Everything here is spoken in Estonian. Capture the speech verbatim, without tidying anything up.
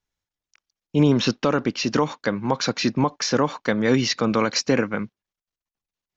Inimesed tarbiksid rohkem, maksaksid makse rohkem ja ühiskond oleks tervem.